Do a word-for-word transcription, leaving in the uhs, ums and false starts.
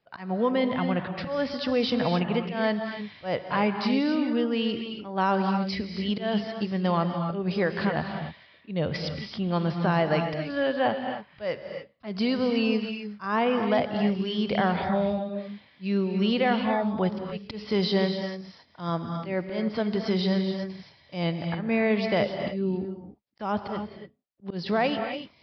I'm a woman, I want to control the situation, I want to get it done, but I do really allow you to lead us, even though I'm over here kind of, you know, speaking on the side, like, da, da, da, da. But I do believe I let you lead our home. You lead our home with big decisions. Um, there have been some decisions in our marriage that you thought that was right,